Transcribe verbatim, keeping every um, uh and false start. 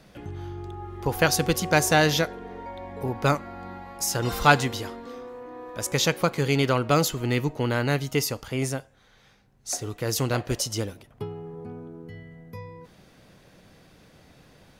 Pour faire ce petit passage au bain, ça nous fera du bien. Parce qu'à chaque fois que Rin est dans le bain, souvenez-vous qu'on a un invité surprise. C'est l'occasion d'un petit dialogue.